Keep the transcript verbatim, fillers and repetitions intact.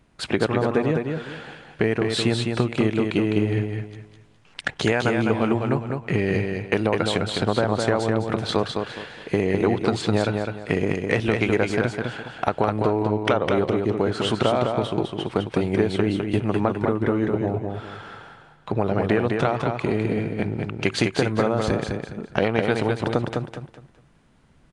explicar una materia, pero siento que lo que quedan en los alumnos, ¿no? eh, es la vocación. Se nota demasiado cuando un profesor eh, le gusta enseñar, eh, es lo que quiere hacer, a cuando, claro, hay otro que puede ser su trabajo, su, su fuente de ingreso, y, y es normal, pero creo que como, como la mayoría de los trabajos que, en, que existen, en verdad, se, hay una diferencia muy importante.